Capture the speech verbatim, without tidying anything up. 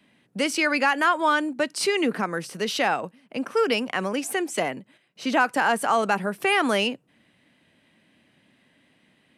This year, we got not one, but two newcomers to the show, including Emily Simpson. She talked to us all about her family,